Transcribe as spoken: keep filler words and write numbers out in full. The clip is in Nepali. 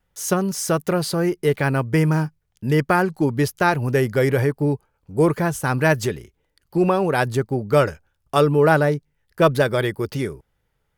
सन् सत्र सय एकानब्बेमा नेपालको विस्तार हुँदै गइरहेको गोर्खा साम्राज्यले कुमाऊँ राज्यको गढ अल्मोडालाई कब्जा गरेको थियो।